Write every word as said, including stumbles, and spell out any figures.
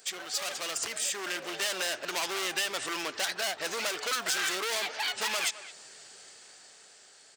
شؤون صفات فلسطين شؤون البلدان المعضوية دائما في الأمم المتحدة هذوما الكل باش نزوروهم ثم